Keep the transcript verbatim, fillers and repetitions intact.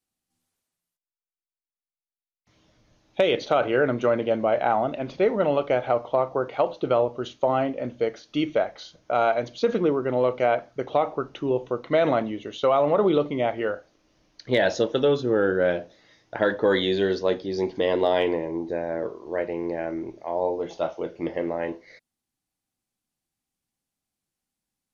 Hey, it's Todd here, and I'm joined again by Alan, and today we're going to look at how Clockwork helps developers find and fix defects. Uh, and specifically, we're going to look at the Clockwork tool for command line users. So Alan, what are we looking at here? Yeah, so for those who are uh, hardcore users, like using command line and uh, writing um, all their stuff with command line,